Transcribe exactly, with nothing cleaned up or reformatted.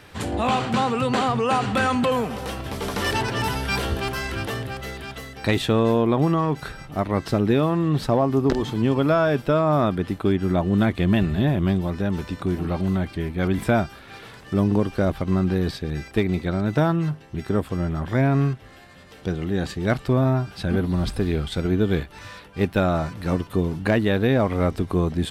Kaixo lagunok, arratsaldeon, zabaldu dugu soinu gela eta betiko hiru lagunak hemen, eh? hemen gualdean betiko hiru lagunak eh, gabiltza Longorka Fernandez eh, teknikaranetan, mikrofonoen aurrean, Pedro Lía Zigartua, Xabier Monasterio, servidore, eta gaurko gaia ere aurreratuko dizu.